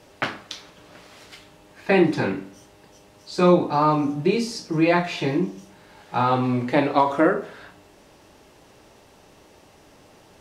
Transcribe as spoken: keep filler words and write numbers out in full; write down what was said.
Fenton. So um, this reaction um, can occur